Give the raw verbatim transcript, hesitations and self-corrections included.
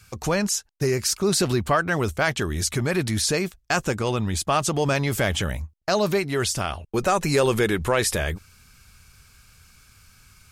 At Quince, they exclusively partner with factories committed to safe, ethical, and responsible manufacturing. Elevate your style without the elevated price tag